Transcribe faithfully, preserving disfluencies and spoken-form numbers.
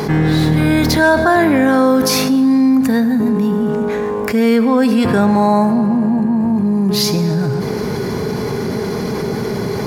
是这般柔情的你，给我一个梦想。